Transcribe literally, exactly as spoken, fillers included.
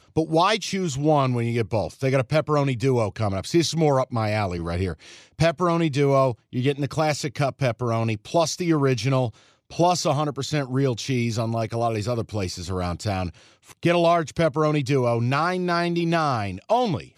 But why choose one when you get both? They got a pepperoni duo coming up. See, this is more up my alley right here. Pepperoni duo, you're getting the classic cup pepperoni, plus the original, plus one hundred percent real cheese, unlike a lot of these other places around town. Get a large pepperoni duo, nine ninety-nine only